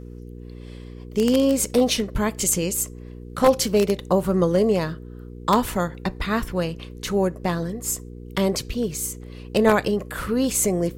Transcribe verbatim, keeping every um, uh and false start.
These ancient practices, cultivated over millennia, offer a pathway toward balance and peace in our increasingly